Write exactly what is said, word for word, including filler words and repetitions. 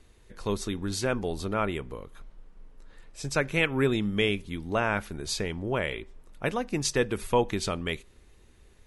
closely resembles an audiobook. Since I can't really make you laugh in the same way, I'd like instead to focus on making